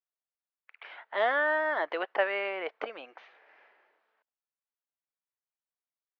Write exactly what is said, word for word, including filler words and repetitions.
Ah, ¿te gusta ver streamings?